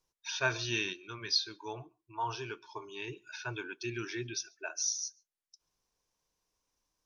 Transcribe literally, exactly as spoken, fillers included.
Favier, nommé second, mangeait le premier afin de le déloger de sa place.